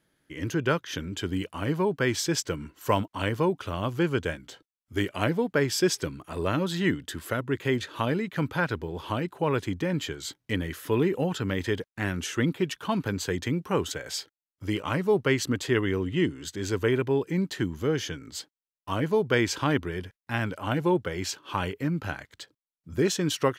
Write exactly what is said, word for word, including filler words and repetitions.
The introduction to the Ivo-based system from Ivoclar Vivident. The Ivo-based system allows you to fabricate highly compatible, high-quality dentures in a fully automated and shrinkage-compensating process. The Ivo-based material used is available in two versions, Ivo-Base Hybrid and Ivo-Base High Impact. This instructional